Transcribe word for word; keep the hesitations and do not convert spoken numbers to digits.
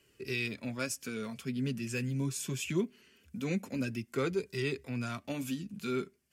et on reste entre guillemets des animaux sociaux, donc on a des codes et on a envie de